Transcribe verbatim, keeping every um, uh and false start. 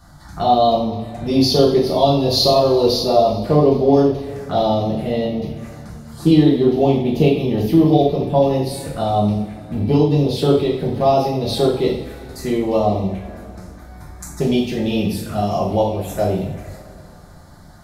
um, these circuits on this solderless um, proto board, um, and here you're going to be taking your through-hole components, um, building the circuit, comprising the circuit to, um, to meet your needs uh, of what we're studying.